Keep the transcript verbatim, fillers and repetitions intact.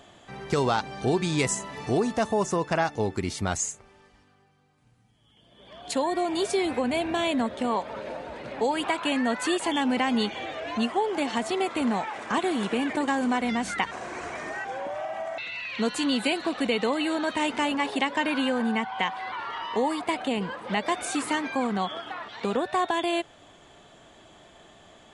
今日は オービーエス 大分放送からお送りします。ちょうどにじゅうごねんまえの今日、大分県の小さな村に日本で初めてのあるイベントが生まれました。後に全国で同様の大会が開かれるようになった大分県中津市三高の泥田バレー